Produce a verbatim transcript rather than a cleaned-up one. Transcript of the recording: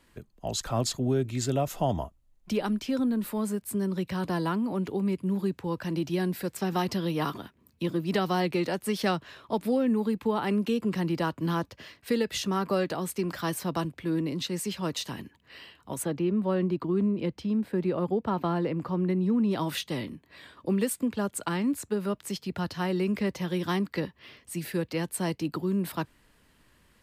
Aus Karlsruhe Gisela Former. Die amtierenden Vorsitzenden Ricarda Lang und Omid Nuripur kandidieren für zwei weitere Jahre. Ihre Wiederwahl gilt als sicher, obwohl Nuripur einen Gegenkandidaten hat, Philipp Schmargold aus dem Kreisverband Plön in Schleswig-Holstein. Außerdem wollen die Grünen ihr Team für die Europawahl im kommenden Juni aufstellen. Um Listenplatz eins bewirbt sich die Partei Linke Terry Reintke. Sie führt derzeit die Grünen-Fraktion.